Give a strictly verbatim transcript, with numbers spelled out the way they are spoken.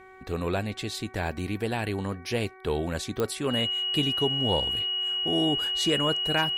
sentono la necessità di rivelare un oggetto o una situazione che li commuove, o siano attratti